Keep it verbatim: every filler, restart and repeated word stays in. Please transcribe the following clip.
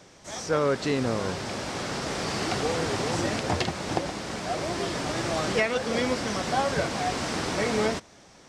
So, Gino. Ya no tuvimos que matarla.